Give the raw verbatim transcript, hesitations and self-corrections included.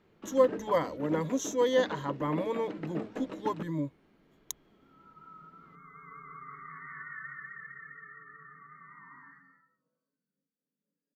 Tuodu a wɔn ahosuo yɛ ahabammono gu kukuo bi mu.